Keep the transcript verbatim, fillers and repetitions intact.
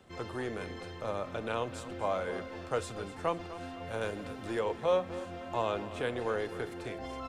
agreement uh, announced by President Trump and Liu He on January fifteenth.